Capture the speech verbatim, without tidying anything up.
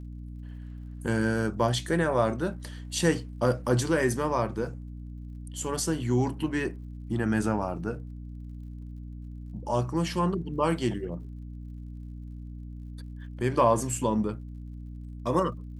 Ee, başka ne vardı? Şey, a- acılı ezme vardı. Sonrasında yoğurtlu bir yine meze vardı. Aklıma şu anda bunlar geliyor. Benim de ağzım sulandı. Ama